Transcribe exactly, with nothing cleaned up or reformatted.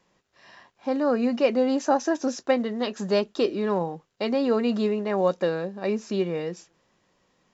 hello, you get the resources to spend the next decade you know and then you only giving them water are you serious